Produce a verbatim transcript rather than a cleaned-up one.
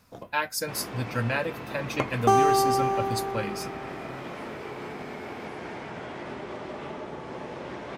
accents the dramatic tension and the lyricism of his plays.